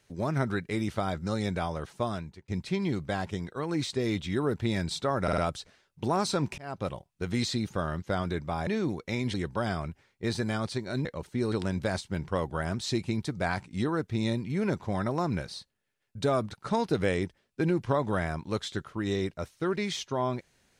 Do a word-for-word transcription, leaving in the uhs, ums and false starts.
one hundred eighty-five million dollars fund to continue backing early-stage European startups, Blossom Capital, the V C firm founded by new Ainsley Brown, is announcing a new investment program seeking to back European unicorn alumnus. Dubbed Cultivate, the new program looks to create a thirty-strong